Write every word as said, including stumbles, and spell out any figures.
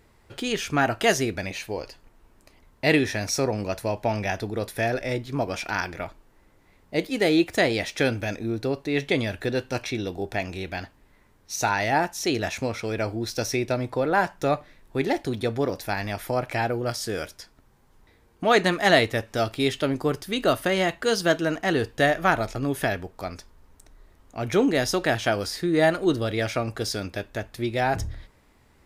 A kés már a kezében is volt. Erősen szorongatva a pangát ugrott fel egy magas ágra. Egy ideig teljes csöndben ült ott és gyönyörködött a csillogó pengében. Száját széles mosolyra húzta szét, amikor látta, hogy le tudja borotválni a farkáról a szőrt. Majdnem elejtette a kést, amikor Twiga feje közvetlen előtte váratlanul felbukkant. A dzsungel szokásához hűen udvariasan köszöntette Twigát,